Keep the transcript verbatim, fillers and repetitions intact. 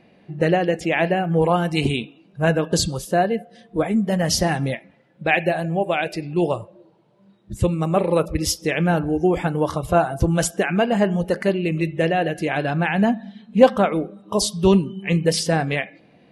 الدلالة على مراده، هذا القسم الثالث. وعندنا سامع، بعد أن وضعت اللغة ثم مرت بالاستعمال وضوحا وخفاء ثم استعملها المتكلم للدلالة على معنى، يقع قصد عند السامع